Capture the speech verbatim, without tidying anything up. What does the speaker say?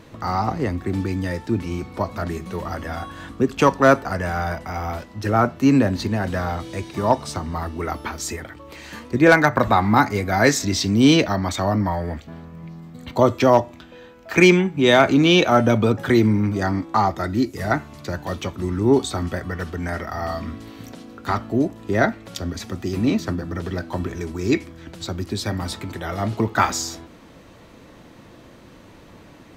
A, yang cream base-nya itu di pot tadi itu ada milk chocolate, ada uh, gelatin, dan sini ada egg yolk sama gula pasir. Jadi langkah pertama ya guys, di sini uh, Mas Wawan mau kocok krim ya. Ini uh, double cream yang A tadi ya. Saya kocok dulu sampai benar-benar um, kaku ya, sampai seperti ini, sampai benar-benar completely wave. Terus habis itu saya masukin ke dalam kulkas.